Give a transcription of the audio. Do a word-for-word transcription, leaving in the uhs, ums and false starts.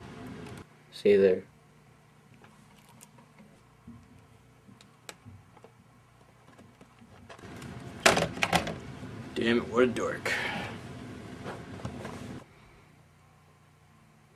See you there. Damn it, what a dork.